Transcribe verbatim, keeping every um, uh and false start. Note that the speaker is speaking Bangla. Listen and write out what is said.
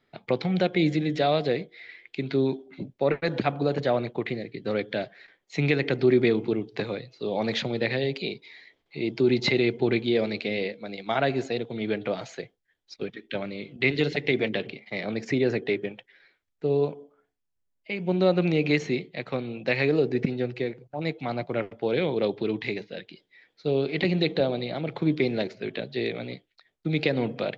প্রথম ধাপে ইজিলি যাওয়া যায়, কিন্তু পরের ধাপগুলোতে যাওয়া অনেক কঠিন আর কি। ধরো একটা সিঙ্গেল একটা দড়ি বেয়ে উপরে উঠতে হয়, তো অনেক সময় দেখা যায় কি এই দড়ি ছেড়ে পড়ে গিয়ে অনেকে মানে মারা গেছে, এরকম ইভেন্টও আছে। তো এটা একটা মানে ডেঞ্জারাস একটা ইভেন্ট আর কি, হ্যাঁ অনেক সিরিয়াস একটা ইভেন্ট। তো এই বন্ধু বান্ধব নিয়ে গেছি, এখন দেখা গেল দুই তিনজনকে অনেক মানা করার পরেও ওরা উপরে উঠে গেছে আর কি। তো এটা কিন্তু একটা মানে আমার খুবই পেইন লাগছে ওইটা, যে মানে তুমি কেন উঠবা আর